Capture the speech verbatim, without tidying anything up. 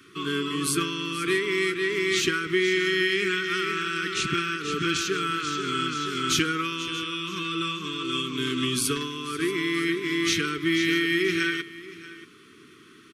نمیذاری شبیه اکبر بشم، چرا حالا نمیذاری شبیه